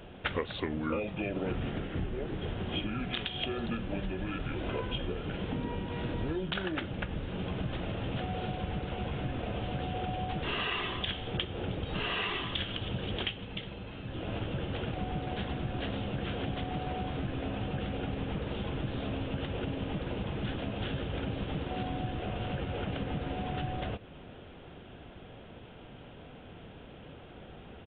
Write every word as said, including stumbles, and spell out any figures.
That's so weird. I'll go right there. So you just send it when the radio comes back. Will do.